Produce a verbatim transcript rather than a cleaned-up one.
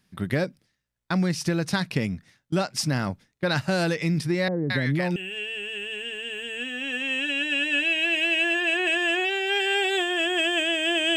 aggregate, and we're still attacking. Lutz now going to hurl it into the area again. Long